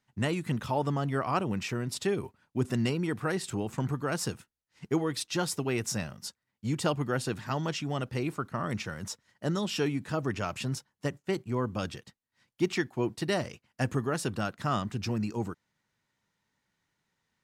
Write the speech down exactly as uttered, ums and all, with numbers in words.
Now you can call them on your auto insurance too with the Name Your Price tool from Progressive. It works just the way it sounds. You tell Progressive how much you want to pay for car insurance, and they'll show you coverage options that fit your budget. Get your quote today at progressive dot com to join the over